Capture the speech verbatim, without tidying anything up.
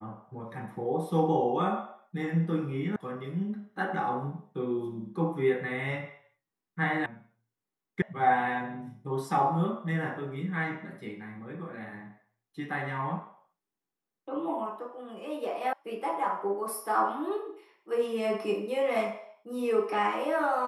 một thành phố xô bồ á, nên tôi nghĩ là có những tác động từ công việc nè, hay là và lối sống nữa, nên là tôi nghĩ hai bạn trẻ này mới gọi là chia tay nhau á. Đúng rồi, tôi cũng nghĩ như vậy á. Vì tác động của cuộc sống, vì kiểu như là nhiều cái